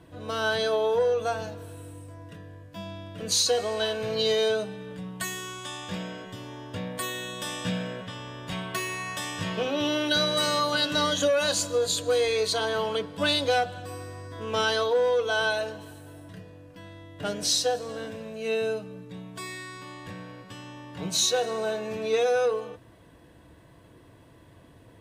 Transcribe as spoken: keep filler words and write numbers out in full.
My old life and settling you. No, in those restless ways I only bring up my old life unsettling you, unsettling you.